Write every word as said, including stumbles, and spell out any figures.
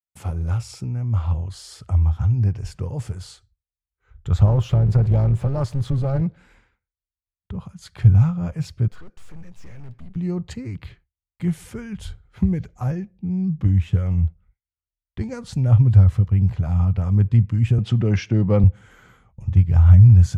verlassenem Haus am Rande des Dorfes. Das Haus scheint seit Jahren verlassen zu sein, doch als Clara es betritt, findet sie eine Bibliothek, gefüllt mit alten Büchern. Den ganzen Nachmittag verbringt Clara damit, die Bücher zu durchstöbern und die Geheimnisse